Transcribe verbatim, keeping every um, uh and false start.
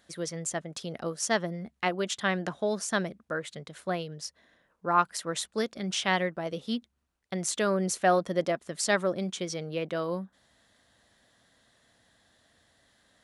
was in seventeen oh seven, at which time the whole summit burst into flames. Rocks were split and shattered by the heat, and stones fell to the depth of several inches in Yedo.